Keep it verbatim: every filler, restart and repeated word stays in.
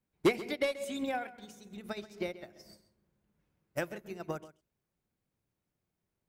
Yesterday, seniority signifies status. Everything about